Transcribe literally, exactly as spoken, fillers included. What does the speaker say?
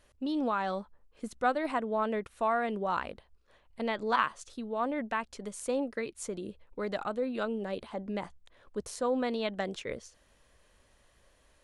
Meanwhile, his brother had wandered far and wide, and at last he wandered back to the same great city where the other young knight had met with so many adventures.